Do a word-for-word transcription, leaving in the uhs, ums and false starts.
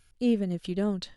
Even if you don't,